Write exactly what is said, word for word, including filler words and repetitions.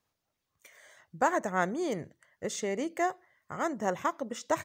بعد عامين الشركة عندها الحق باش تحكي